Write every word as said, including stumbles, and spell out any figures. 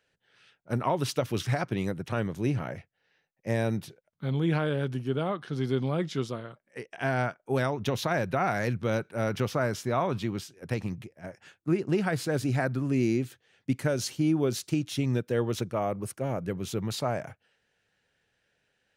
And all this stuff was happening at the time of Lehi. And and Lehi had to get out because he didn't like Josiah. Uh, well, Josiah died, but uh, Josiah's theology was taking... Uh, Le Lehi says he had to leave because he was teaching that there was a God with God. There was a Messiah.